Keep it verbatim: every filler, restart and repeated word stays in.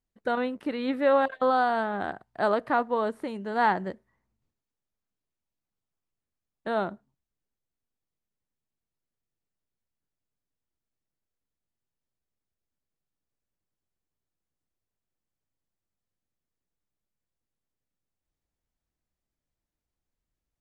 Tão incrível, ela ela acabou assim do nada. Ah,